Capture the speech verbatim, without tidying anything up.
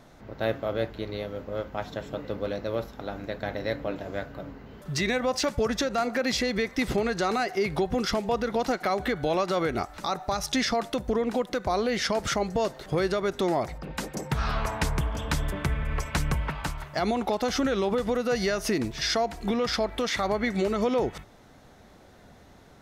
কোথায় পাবে কি নিয়মে পাবে পাঁচটা শর্ত বলে দেবো, সালাম দিয়ে কাটিয়ে দিয়ে কলটা ব্যাক করো। জিনের বাদশা পরিচয় দানকারী সেই ব্যক্তি ফোনে জানায় এই গোপন সম্পদের কথা কাউকে বলা যাবে না, আর পাঁচটি শর্ত পূরণ করতে পারলেই সব সম্পদ হয়ে যাবে তোমার। এমন কথা শুনে লোভে পড়ে যায় ইয়াসিন। সবগুলো শর্ত স্বাভাবিক মনে হলেও